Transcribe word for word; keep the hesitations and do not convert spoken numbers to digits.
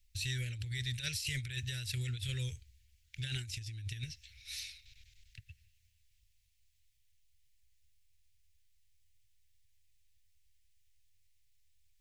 si duela un poquito y tal, siempre ya se vuelve solo ganancia, ¿sí me entiendes?